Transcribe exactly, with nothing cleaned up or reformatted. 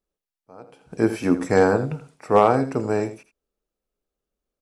But if you can, try to make